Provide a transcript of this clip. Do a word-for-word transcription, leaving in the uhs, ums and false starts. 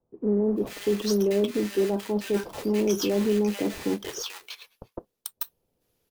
L'industrie du meuble, de la confection et de l'alimentation.